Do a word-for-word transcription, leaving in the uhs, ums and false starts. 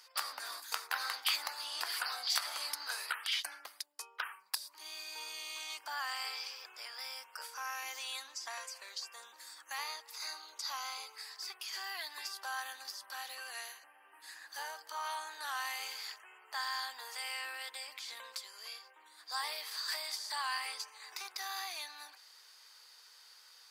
First, then wrap them tight, secure in the spot on the spider web. Up all night, bound to their addiction to it. Lifeless eyes, they die in the